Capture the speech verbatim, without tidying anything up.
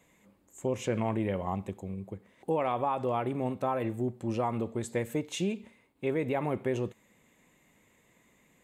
forse non rilevante comunque. Ora vado a rimontare il V U P usando questa F C e vediamo il peso.